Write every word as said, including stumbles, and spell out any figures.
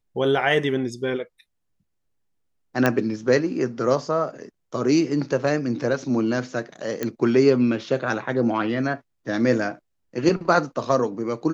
ولا عادي بالنسبة لك؟ انا بالنسبه لي الدراسه طريق، انت فاهم، انت رسمه لنفسك. آه، الكليه ممشاك على حاجه معينه تعملها، غير بعد التخرج بيبقى كل